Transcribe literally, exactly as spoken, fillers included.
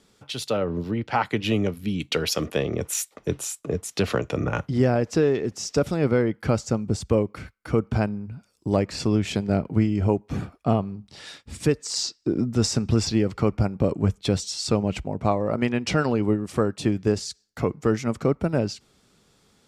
just a repackaging of Vite or something. It's it's it's different than that. Yeah, it's a it's definitely a very custom, bespoke CodePen like solution that we hope um, fits the simplicity of CodePen, but with just so much more power. I mean, internally we refer to this code version of CodePen as